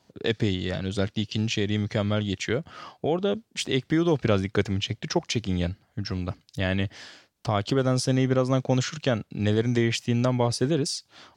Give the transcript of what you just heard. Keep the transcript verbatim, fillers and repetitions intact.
epey iyi yani. Özellikle ikinci çeyreği mükemmel geçiyor. Orada işte Ekpeyudov biraz dikkatimi çekti. Çok çekingen hücumda. Yani takip eden seneyi birazdan konuşurken nelerin değiştiğinden bahsederiz.